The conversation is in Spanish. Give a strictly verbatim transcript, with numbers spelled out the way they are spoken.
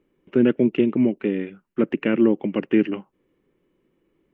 tendría con quién como que platicarlo o compartirlo.